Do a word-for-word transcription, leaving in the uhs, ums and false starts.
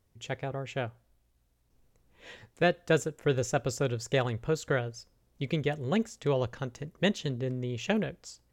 check out our show. That does it for this episode of Scaling Postgres. You can get links to all the content mentioned in the show notes.